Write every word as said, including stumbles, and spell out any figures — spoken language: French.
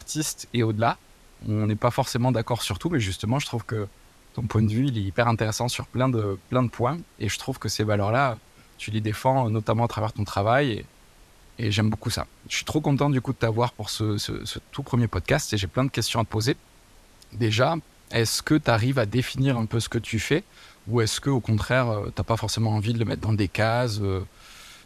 artiste et au-delà. On n'est pas forcément d'accord sur tout, mais justement, je trouve que ton point de vue, il est hyper intéressant sur plein de, plein de points. Et je trouve que ces valeurs-là, tu les défends notamment à travers ton travail. Et, et j'aime beaucoup ça. Je suis trop content du coup de t'avoir pour ce, ce, ce tout premier podcast. Et j'ai plein de questions à te poser. Déjà, est-ce que tu arrives à définir un peu ce que tu fais? Ou est-ce qu'au contraire, tu n'as pas forcément envie de le mettre dans des cases?